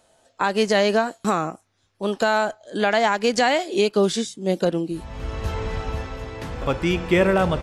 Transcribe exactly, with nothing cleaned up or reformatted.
आगे जाएगा। हाँ, उनका लड़ाई आगे जाए ये कोशिश मैं करूंगी। पति केरला